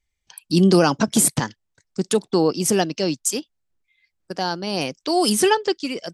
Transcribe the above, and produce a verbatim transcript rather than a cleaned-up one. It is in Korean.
인도랑 파키스탄. 그쪽도 이슬람이 껴있지. 그 다음에 또 이슬람들끼리,